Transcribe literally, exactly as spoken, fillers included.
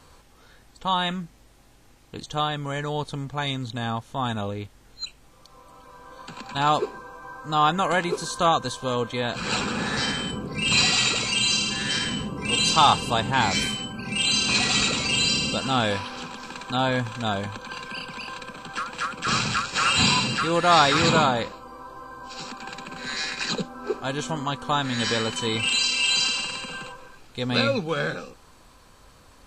It's time. It's time. We're in Autumn Plains now, finally. Now, no, I'm not ready to start this world yet. Well, tough, I have. But no. No, no. You'll die, you'll die. I just want my climbing ability. Gimme. Well, well.